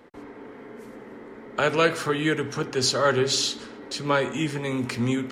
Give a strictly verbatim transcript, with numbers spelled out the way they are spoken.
I'd like for you to put this artist to my evening commute